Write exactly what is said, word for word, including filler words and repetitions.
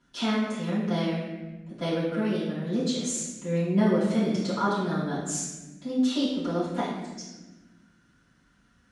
Camp here and there, but they were grave and religious, bearing no affinity to other nomads, and incapable of theft.